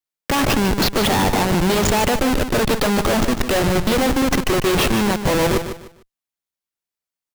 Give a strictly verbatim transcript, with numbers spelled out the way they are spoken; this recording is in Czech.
Krásné uspořádání je zároveň oproti tomu klasickému výrazně citlivější na polohu.